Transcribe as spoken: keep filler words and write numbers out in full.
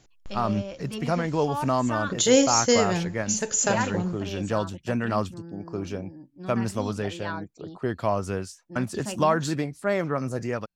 Um, it's becoming a global phenomenon. It's a backlash against gender inclusion, gender knowledge inclusion, feminist mobilization, like queer causes. And it's, it's largely being framed around this idea of like,